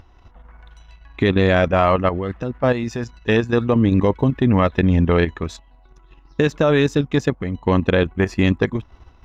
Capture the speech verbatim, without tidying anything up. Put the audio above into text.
que le ha dado la vuelta al país desde el domingo, continúa teniendo ecos. Esta vez el que se fue en contra del presidente